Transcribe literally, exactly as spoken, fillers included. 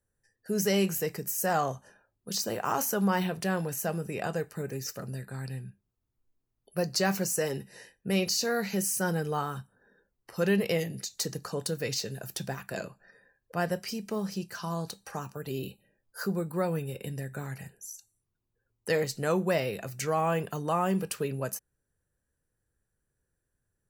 whose eggs they could sell, which they also might have done with some of the other produce from their garden. But Jefferson made sure his son-in-law put an end to the cultivation of tobacco by the people he called property who were growing it in their gardens. There is no way of drawing a line between what's